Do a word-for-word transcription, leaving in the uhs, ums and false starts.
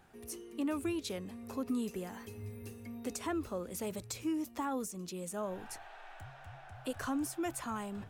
In a region called Nubia. The temple is over two thousand years old. It comes from a time